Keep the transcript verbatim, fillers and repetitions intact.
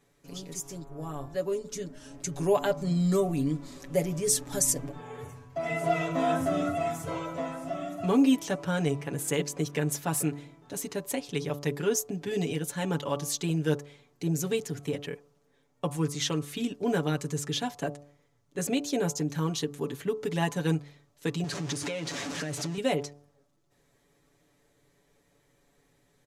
Going to think, wow, they're going to, to grow up knowing that it is possible. Mongi Tlhapane kann es selbst nicht ganz fassen, dass sie tatsächlich auf der größten Bühne ihres Heimatortes stehen wird, dem Soweto Theatre. Obwohl sie schon viel Unerwartetes geschafft hat. Das Mädchen aus dem Township wurde Flugbegleiterin, verdient gutes Geld, reist um die Welt.